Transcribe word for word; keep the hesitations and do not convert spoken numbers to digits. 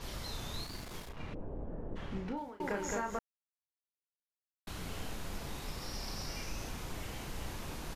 Думай, как собака.